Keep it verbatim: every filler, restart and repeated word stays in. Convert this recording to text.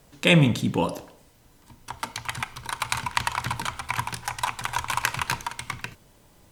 Gaming Keyboard.